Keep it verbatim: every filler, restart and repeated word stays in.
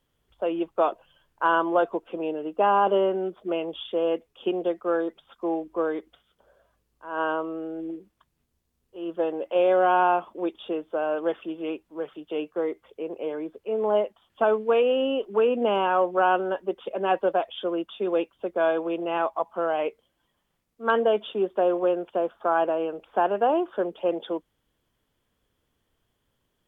So you've got um, local community gardens, men's shed, kinder groups, school groups, um, even ERA, which is a refugee refugee group in Aireys Inlet. So we we now run, the and as of actually two weeks ago, we now operate Monday, Tuesday, Wednesday, Friday and Saturday from ten till